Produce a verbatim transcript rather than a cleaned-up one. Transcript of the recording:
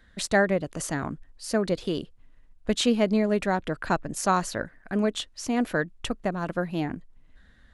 started at the sound, so did he, but she had nearly dropped her cup and saucer, on which Sanford took them out of her hand.